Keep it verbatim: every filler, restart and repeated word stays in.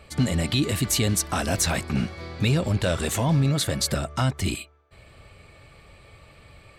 Energieeffizienz aller Zeiten. Mehr unter reform Bindestrich fenster punkt at.